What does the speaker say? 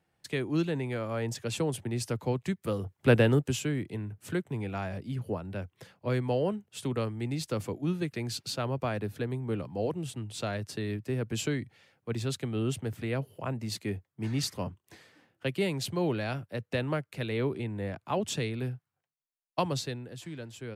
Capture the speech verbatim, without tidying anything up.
skal udlændinge- og integrationsminister Kaare Dybvad blandt andet besøge en flygtningelejr i Rwanda. Og i morgen slutter minister for udviklingssamarbejde Flemming Møller Mortensen sig til det her besøg, hvor de så skal mødes med flere rwandiske ministre. Regeringens mål er, at Danmark kan lave en aftale om at sende asylansøgere